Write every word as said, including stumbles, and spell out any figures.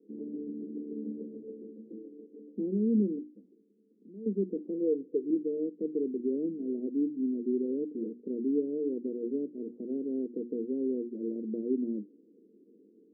عناوين المقطع: موجة الحرارة الشديدة تضرب اليوم العديد من الولايات الأسترالية ودرجات الحرارة تتجاوز الأربعين